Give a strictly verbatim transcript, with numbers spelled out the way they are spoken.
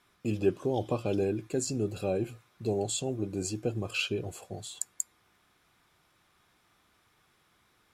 Il déploie en parallèle Casino Drive dans l'ensemble des hypermarchés en France.